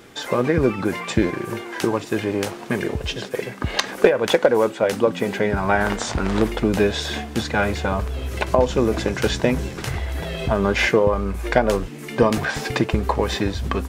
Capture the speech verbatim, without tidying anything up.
Well, they look good too. If you watch this video, maybe you'll watch this later. But yeah, but check out the website, Blockchain Trading Alliance, and look through this. This guy's uh, also looks interesting. I'm not sure. I'm kind of done with taking courses, but